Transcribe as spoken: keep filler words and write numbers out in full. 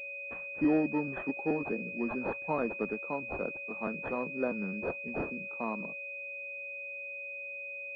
The album's recording was inspired by the concept behind John Lennon's Instant Karma.